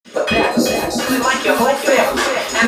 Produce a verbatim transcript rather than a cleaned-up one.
We like your whole family.